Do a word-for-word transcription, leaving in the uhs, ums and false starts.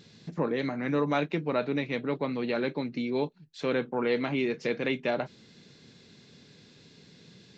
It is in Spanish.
problema. No es normal que, por darte un ejemplo, cuando ya hable contigo sobre problemas y etcétera, y te abras